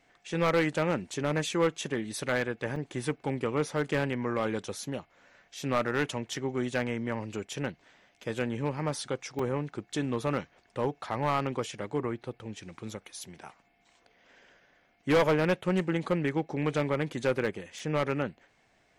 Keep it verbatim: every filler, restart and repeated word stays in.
신화르 의장은 지난해 시월 칠일 이스라엘에 대한 기습 공격을 설계한 인물로 알려졌으며 신화르를 정치국 의장에 임명한 조치는 개전 이후 하마스가 추구해온 급진 노선을 더욱 강화하는 것이라고 로이터 통신은 분석했습니다. 이와 관련해 토니 블링컨 미국 국무장관은 기자들에게 신화르는